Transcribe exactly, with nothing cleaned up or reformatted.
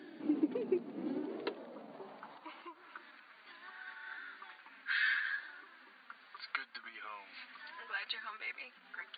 It's good to be home. I'm glad you're home, baby.